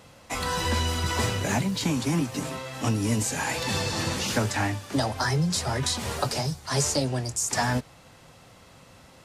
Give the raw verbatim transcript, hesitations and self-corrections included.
But I didn't change anything on the inside. Showtime. No, I'm in charge, okay? I say when it's time.